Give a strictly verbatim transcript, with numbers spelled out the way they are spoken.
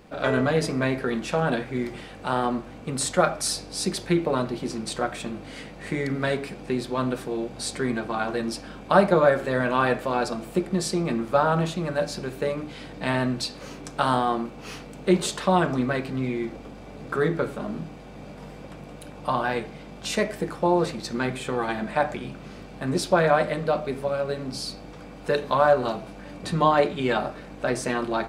An amazing maker in China who um, instructs six people under his instruction who make these wonderful Struna violins. I go over there and I advise on thicknessing and varnishing and that sort of thing, and um, each time we make a new group of them, I check the quality to make sure I am happy, and this way I end up with violins that I love. To my ear, they sound like